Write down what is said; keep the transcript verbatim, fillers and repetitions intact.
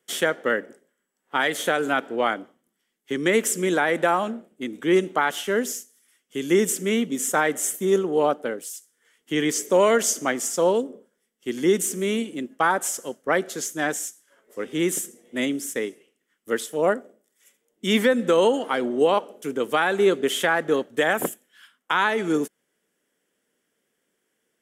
shepherd, I shall not want. He makes me lie down in green pastures. He leads me beside still waters. He restores my soul. He leads me in paths of righteousness for his name's sake. Verse four, even though I walk through the valley of the shadow of death, I will